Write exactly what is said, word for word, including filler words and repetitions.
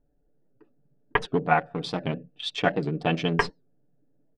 Let's go back for a second, just check his intentions.